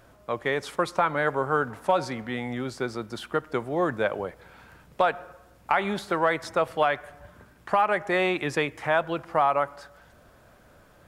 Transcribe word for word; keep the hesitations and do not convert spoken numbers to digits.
Okay, it's the first time I ever heard fuzzy being used as a descriptive word that way. But I used to write stuff like, product A is a tablet product